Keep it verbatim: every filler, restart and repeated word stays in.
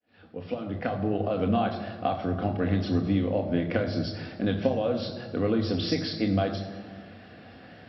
were flown to Kabul overnight after a comprehensive review of their cases, and it follows the release of six inmates